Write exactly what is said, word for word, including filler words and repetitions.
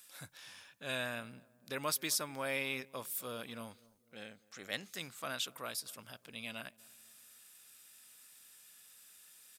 um, there must be some way of, uh, you know, uh, preventing financial crisis from happening. And I,